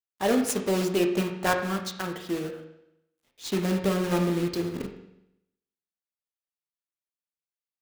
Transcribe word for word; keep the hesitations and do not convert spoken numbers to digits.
I don't suppose they think that much out here, she went on ruminatingly.